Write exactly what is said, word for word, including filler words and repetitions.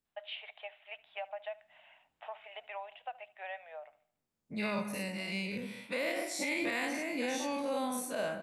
çirkeflik yapacak profilde bir oyuncu da pek göremiyorum. Yok dediğim gibi. Ve şey bence yaş ortalaması